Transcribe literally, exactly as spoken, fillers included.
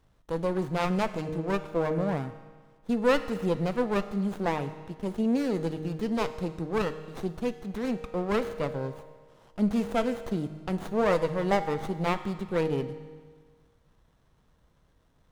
though there was now nothing to work for more. He worked as he had never worked in his life, because he knew that if he did not take to work, he should take to drink or worse devils. And he set his teeth and swore that her lover should not be degraded.